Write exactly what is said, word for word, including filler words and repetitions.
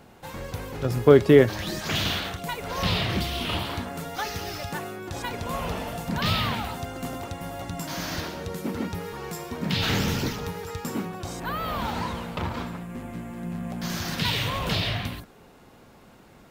Das ist ein Projektil.